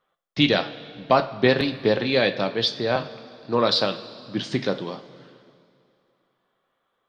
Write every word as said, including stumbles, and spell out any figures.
Tira, bat berri berria eta bestea, nola esan, birziklatua.